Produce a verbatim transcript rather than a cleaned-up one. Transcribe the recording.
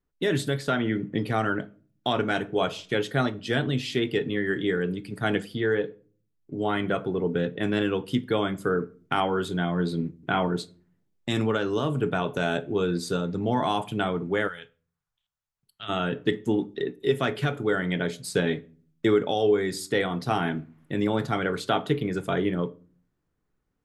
Yeah, just next time you encounter an automatic watch, you gotta just kind of like gently shake it near your ear, and you can kind of hear it wind up a little bit, and then it'll keep going for hours and hours and hours. And what I loved about that was uh, the more often I would wear it, uh, the, the, if I kept wearing it, I should say, it would always stay on time. And the only time it ever stopped ticking is if I, you know,